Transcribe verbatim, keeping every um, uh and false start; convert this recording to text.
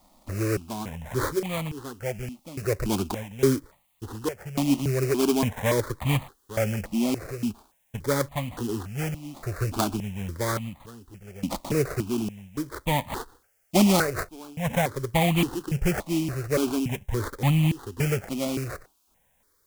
Weird mind. The small animals like goblins don't drop a lot of great loot. If you get to know you want to get rid of one tail for kiss, rather than creation. The grab puncture is really useful for interacting the environment, throwing people against cliffs, revealing weak spots. When you're exploring, watch out for the boulders. You can push these as well as they get pushed on you, so do look for those.